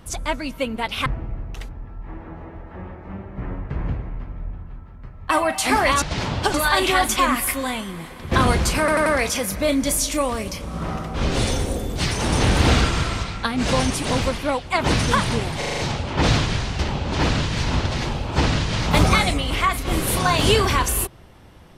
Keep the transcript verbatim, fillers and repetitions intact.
It's everything that happened. Our turret is under attack. Slain. Our turret has been destroyed. I'm going to overthrow everything ha! here. An enemy has been slain. You have.